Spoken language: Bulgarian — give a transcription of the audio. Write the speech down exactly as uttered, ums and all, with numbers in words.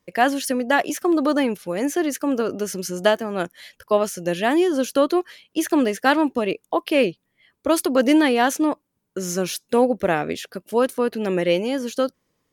Казваш се ми, да, искам да бъда инфлуенсър, искам да, да съм създател на такова съдържание, защото искам да изкарвам пари. Окей, просто бъди наясно защо го правиш, какво е твоето намерение, защото